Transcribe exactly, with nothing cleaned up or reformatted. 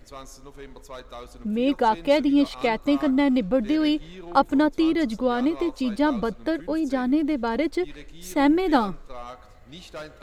मेघ आखेआ दियें शकैतें कन्नै निब्बड़दे होई अपना धीरज गोआने ते चीजां बद्तर होई जाने दे बारे च सैह्मे दा आं।